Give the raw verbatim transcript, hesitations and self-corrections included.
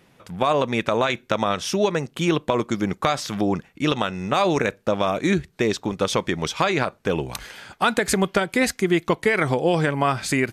valmiita laittamaan Suomen kilpailukyvyn kasvuun ilman naurettavaa yhteiskuntasopimushaihattelua. Anteeksi, mutta keskiviikko-kerho-ohjelma siirtyy